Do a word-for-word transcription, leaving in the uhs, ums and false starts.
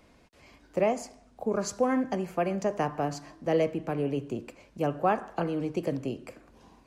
Tres corresponen a diferents etapes de l'Epipaleolític i el quart al Neolític antic.